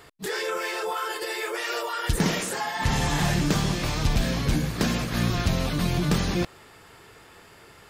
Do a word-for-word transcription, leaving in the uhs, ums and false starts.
Do you really wanna, do you really wanna taste it?